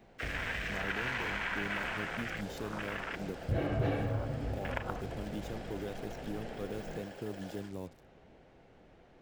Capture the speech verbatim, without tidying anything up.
By doing this, they might reduce vision loss in the periphery, or as the condition progresses even further, central vision loss.